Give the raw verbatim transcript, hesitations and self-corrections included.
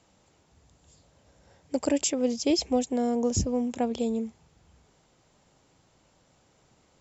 ну короче вот здесь можно голосовым управлением